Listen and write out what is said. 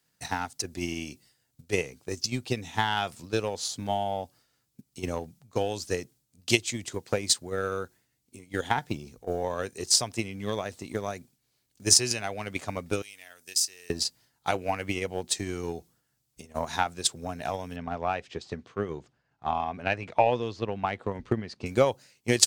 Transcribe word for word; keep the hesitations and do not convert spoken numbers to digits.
have to be big, that you can have little small, you know, goals that get you to a place where you're happy, or it's something in your life that you're like, this isn't, I want to become a billionaire. This is, I want to be able to, you know, have this one element in my life just improve. Um, and I think all those little micro improvements can go, you know, it's